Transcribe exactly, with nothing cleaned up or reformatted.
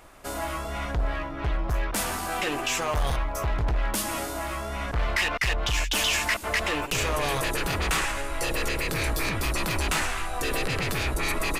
Control. Control.